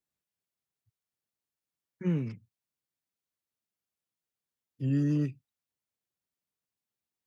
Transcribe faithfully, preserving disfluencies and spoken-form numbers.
うん。ええ。